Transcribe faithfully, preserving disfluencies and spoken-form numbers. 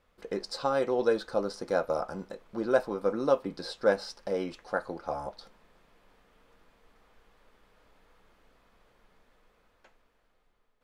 It's tied all those colours together, and we're left with a lovely distressed, aged, crackled heart.